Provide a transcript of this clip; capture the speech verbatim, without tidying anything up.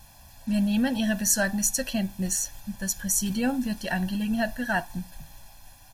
Wir nehmen Ihre Besorgnis zur Kenntnis, und das Präsidium wird die Angelegenheit beraten.